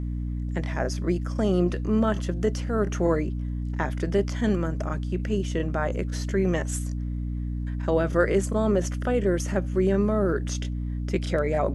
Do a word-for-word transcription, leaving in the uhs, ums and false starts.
and has reclaimed much of the territory after the ten-month occupation by extremists. However, Islamist fighters have re-emerged to carry out